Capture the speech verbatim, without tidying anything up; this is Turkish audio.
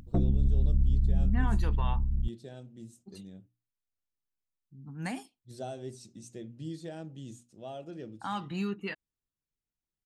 olunca ona Beauty and Ne Beast, acaba? Beauty and Beast deniyor. Ne? Güzel ve işte Beauty and Beast vardır ya bu Aa, çizgi. Beauty